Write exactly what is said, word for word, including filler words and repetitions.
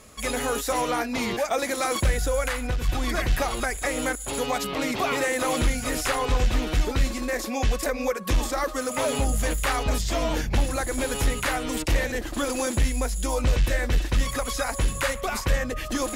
In the hearse, all I need. I lick a lot of things, so it ain't nothing squeeze. Cop back, aim at it, watch it bleed. It ain't on me, it's all on you. Believe your next move will tell me what to do. So I really wouldn't move if I was you. Move like a militant, got loose cannon. Really wouldn't be much, do a little damage. Get a couple shots to the bank, I'm standing. You'll be